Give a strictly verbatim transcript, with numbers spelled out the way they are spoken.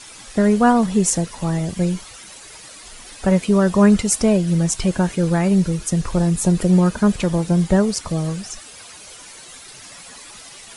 "Very well," he said quietly. "But if you are going to stay, you must take off your riding boots and put on something more comfortable than those clothes."